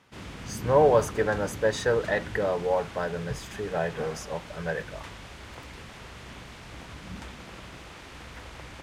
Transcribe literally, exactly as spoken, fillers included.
Snow was given a special Edgar Award by the Mystery Writers of America.